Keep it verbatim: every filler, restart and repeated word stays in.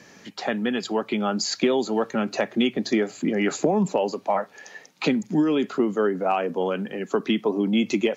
ten minutes working on skills and working on technique until your, you know, your form falls apart can really prove very valuable. And, and for people who need to get